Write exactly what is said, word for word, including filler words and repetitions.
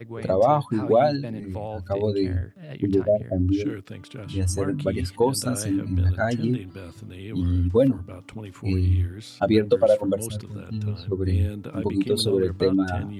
Trabajo igual, eh, acabo de, de llegar también Sure. Thanks, Josh. de hacer varias Marky cosas and I en, have en la been calle attending Bethany. y We're for bueno, about twenty-four eh, years abierto para members for conversar most of that contigo time. sobre And un I poquito became an sobre elder el about tema ten